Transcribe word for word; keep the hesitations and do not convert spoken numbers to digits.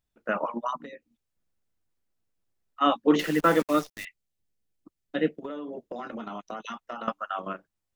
पता है, और वहाँ पे, हाँ बुर्ज खलीफा के पास में। अरे पूरा वो पॉन्ड बना हुआ, तालाब तालाब बना हुआ है।